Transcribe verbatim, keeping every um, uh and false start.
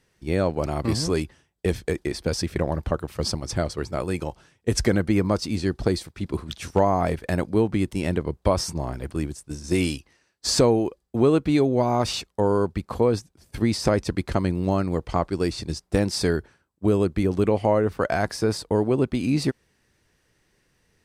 Yale one, obviously, mm-hmm. if especially if you don't want to park in front of someone's house where it's not legal, it's going to be a much easier place for people who drive, and it will be at the end of a bus line. I believe it's the Z. So will it be a wash, or because three sites are becoming one where population is denser, will it be a little harder for access, or will it be easier?